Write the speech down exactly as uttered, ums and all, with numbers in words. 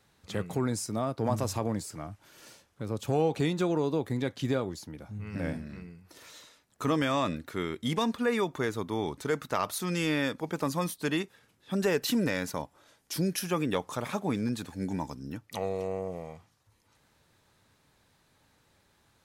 잭 음. 콜린스나 도만타스 음. 사보니스나. 그래서 저 개인적으로도 굉장히 기대하고 있습니다. 음. 네. 음. 그러면 그 이번 플레이오프에서도 드래프트 앞순위에 뽑혔던 선수들이 현재 팀 내에서 중추적인 역할을 하고 있는지도 궁금하거든요. 어.